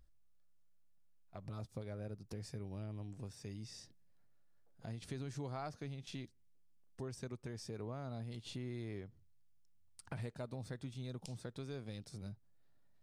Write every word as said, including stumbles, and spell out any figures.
Abraço pra galera do terceiro ano, amo vocês. A gente fez um churrasco, a gente, por ser o terceiro ano, a gente arrecadou um certo dinheiro com certos eventos, né?